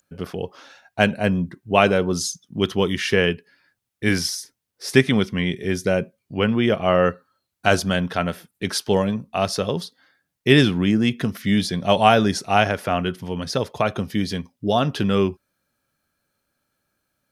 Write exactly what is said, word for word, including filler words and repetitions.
before. And and why that was with what you shared is sticking with me is that when we are, as men, kind of exploring ourselves, it is really confusing. Or at least I have found it for myself quite confusing. One, to know